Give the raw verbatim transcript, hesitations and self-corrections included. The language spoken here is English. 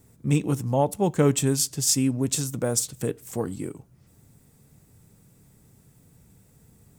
Meet with multiple coaches to see which is the best fit for you.